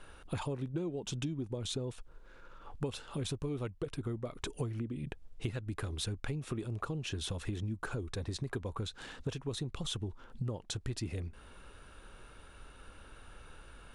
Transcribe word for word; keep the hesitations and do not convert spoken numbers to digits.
I hardly know what to do with myself, but I suppose I'd better go back to Oileymead." He had become so painfully unconscious of his new coat and his knickerbockers that it was impossible not to pity him.